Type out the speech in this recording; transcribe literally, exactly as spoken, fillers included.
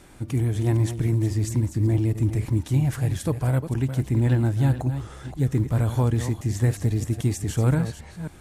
Ο κύριος Γιάννης Πρίντεζης στην επιμέλεια την τεχνική. Ευχαριστώ πάρα πολύ και την Έλενα Διάκου για την παραχώρηση της δεύτερης δικής της ώρας.